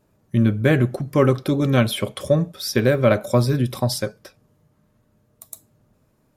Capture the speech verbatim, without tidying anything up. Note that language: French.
Une belle coupole octogonale sur trompe s'élève à la croisée du transept.